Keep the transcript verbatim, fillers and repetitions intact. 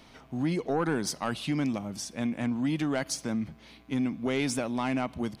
reorders our human loves and, and redirects them in ways that line up with